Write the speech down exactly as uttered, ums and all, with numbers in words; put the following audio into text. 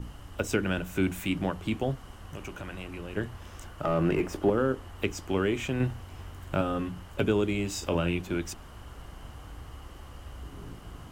a certain amount of food feed more people, which will come in handy later. Um, the explorer exploration um, abilities allow you to explore